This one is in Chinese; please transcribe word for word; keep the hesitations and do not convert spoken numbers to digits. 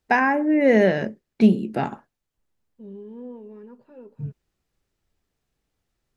八月底吧。哦，哇，那快了，快了。